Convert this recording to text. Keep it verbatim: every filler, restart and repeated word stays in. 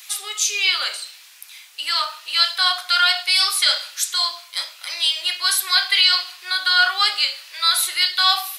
случилось? Я, я так торопился, что не, не посмотрел на дороге, на светофор.